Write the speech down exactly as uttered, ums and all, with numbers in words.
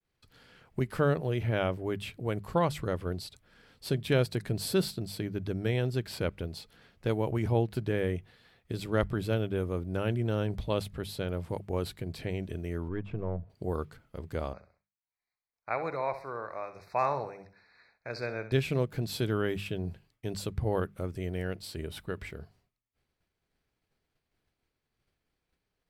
we currently have, which, when cross-referenced, suggest a consistency that demands acceptance that what we hold today is representative of ninety-nine plus percent of what was contained in the original work of God. I would offer uh, the following as an additional consideration in support of the inerrancy of Scripture.